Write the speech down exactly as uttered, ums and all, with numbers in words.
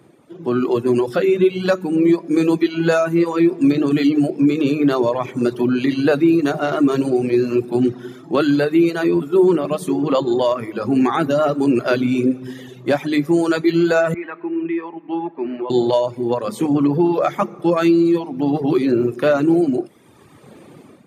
قل أذن خير لكم يؤمن بالله ويؤمن للمؤمنين ورحمة للذين آمنوا منكم والذين يؤذون رسول الله لهم عذاب أليم يحلفون بالله لكم ليرضوكم والله ورسوله أحق أن يرضوه إن كانوا مؤمنين